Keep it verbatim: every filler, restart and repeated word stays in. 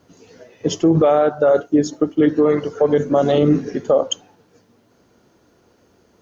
"It's too bad that he's quickly going to forget my name," he thought.